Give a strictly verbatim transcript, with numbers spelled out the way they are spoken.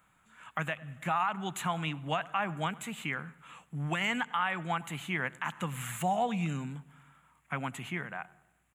are that God will tell me what I want to hear, when I want to hear it, at the volume I want to hear it at.